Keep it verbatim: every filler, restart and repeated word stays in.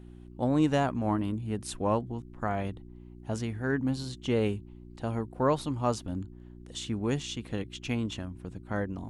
Only that morning he had swelled with pride as he heard Missus J tell her quarrelsome husband that she wished she could exchange him for the cardinal.